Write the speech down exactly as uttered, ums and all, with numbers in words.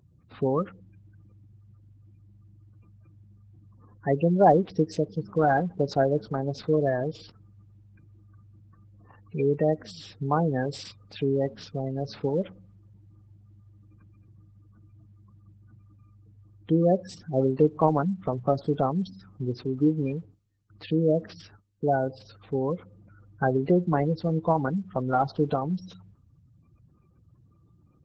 four. I can write six x squared plus five x minus four as eight x minus three x minus four. two x, I will take common from first two terms. This will give me three x plus four. I will take minus one common from last two terms.